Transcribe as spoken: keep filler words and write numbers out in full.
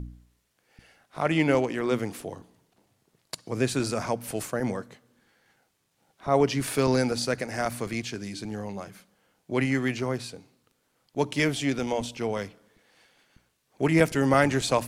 How do you know what you're living for? Well, this is a helpful framework. How would you fill in the second half of each of these in your own life? What do you rejoice in? What gives you the most joy? What do you have to remind yourself